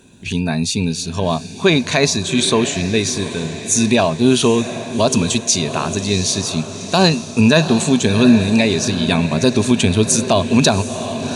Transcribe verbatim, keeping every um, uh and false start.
一群男性的时候啊，会开始去搜寻类似的资料，就是说我要怎么去解答这件事情。当然你在读父权，或者你应该也是一样吧，在读父权说知道，我们讲